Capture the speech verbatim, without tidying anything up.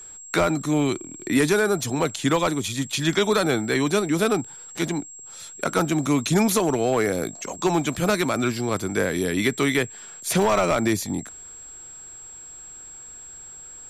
그러니까 그 예전에는 정말 길어가지고 질질, 질질 끌고 다녔는데 요새는 요새는 좀 약간 좀 그 기능성으로 예, 조금은 좀 편하게 만들어준 것 같은데 예, 이게 또 이게 생활화가 안 돼 있으니까.